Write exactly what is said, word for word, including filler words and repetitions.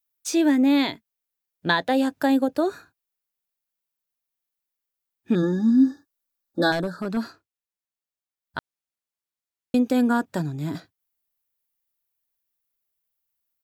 ちはね、また厄介事？ふーん、なるほど。進展があったのね。